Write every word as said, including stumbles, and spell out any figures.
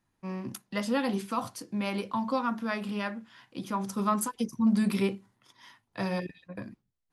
Hum, La chaleur, elle est forte, mais elle est encore un peu agréable et qu'il fait entre vingt-cinq et trente degrés. Euh,